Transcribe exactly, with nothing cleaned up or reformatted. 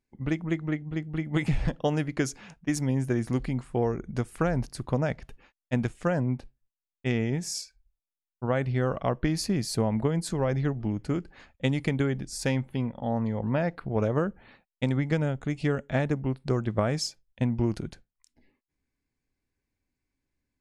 Blick, blick, blick, blick, blick, blick, only because this means that it's looking for the friend to connect. And the friend is right here, R P C. So I'm going to write here Bluetooth, and you can do it the same thing on your Mac, whatever. And we're gonna click here, add a Bluetooth device and Bluetooth.